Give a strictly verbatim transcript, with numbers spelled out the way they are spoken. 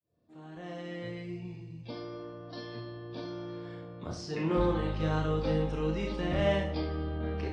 Ma se non è chiaro dentro di te